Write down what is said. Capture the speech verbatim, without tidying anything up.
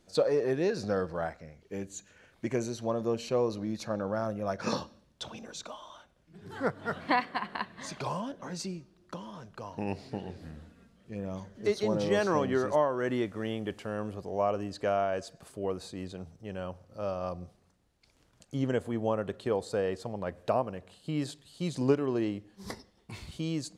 So it, it is nerve-wracking. It's because it's one of those shows where you turn around and you're like, oh, Tweener's gone. Is he gone or is he gone, gone? You know, it's in general, you're it's, already agreeing to terms with a lot of these guys before the season. You know, um, even if we wanted to kill, say, someone like Dominic, he's he's literally he's